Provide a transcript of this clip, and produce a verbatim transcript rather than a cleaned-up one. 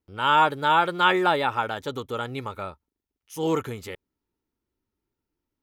नाड नाड नाडला ह्या हाडाच्या दोतोरांनी म्हाका. चोर खंयचे!